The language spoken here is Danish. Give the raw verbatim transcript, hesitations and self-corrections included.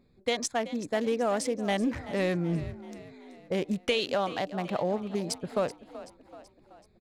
den strategi, der ligger også en anden øhm, øh, idé om, at man kan overbevise befolkningen